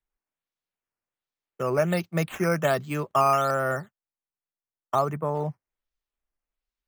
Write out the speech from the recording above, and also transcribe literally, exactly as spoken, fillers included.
So let me make sure that you are audible.